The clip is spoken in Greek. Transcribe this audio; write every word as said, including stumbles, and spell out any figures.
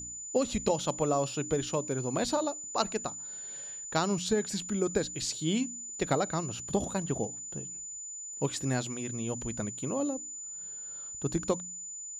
Όχι τόσα πολλά όσο οι περισσότεροι εδώ μέσα, αλλά αρκετά. Κάνουν σεξ στις πιλωτές. Ισχύει και καλά κάνουν. Το έχω κάνει κι εγώ. Όχι στη Νέα Σμύρνη όπου ήταν εκείνο, αλλά το TikTok